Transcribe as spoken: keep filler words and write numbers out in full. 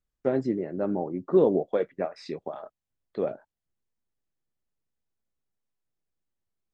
专辑里面的某一个我会比较喜欢。对。